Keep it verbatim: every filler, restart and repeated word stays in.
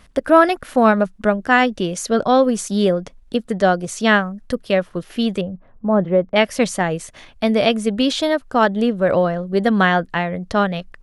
The chronic form of bronchitis will always yield, if the dog is young, to careful feeding, moderate exercise, and the exhibition of cod liver oil with a mild iron tonic.